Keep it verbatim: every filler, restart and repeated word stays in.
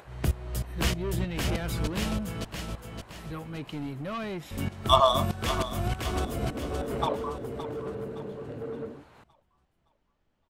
They don't use any gasoline. They don't make any noise. Uh-huh. Uh-huh. Uh-huh.